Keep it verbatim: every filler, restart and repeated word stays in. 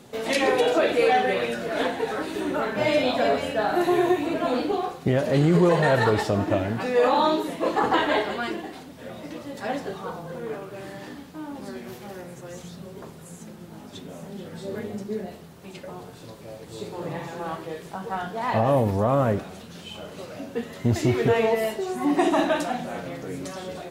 Yeah, and you will have those sometimes. Oh, right.